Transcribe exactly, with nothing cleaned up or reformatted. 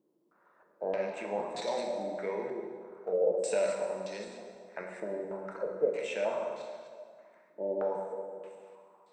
Or if you want to go on Google or search engine and find a picture or